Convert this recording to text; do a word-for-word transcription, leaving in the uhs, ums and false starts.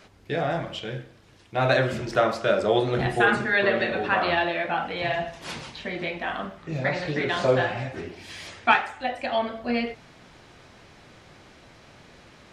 Yeah, I am actually. Now that everything's downstairs, I wasn't looking yeah, forward Sam to... Yeah, Sam threw a little bit of a paddy down. earlier about the uh, tree being down. Yeah, that's because it's so heavy. Right, let's get on with...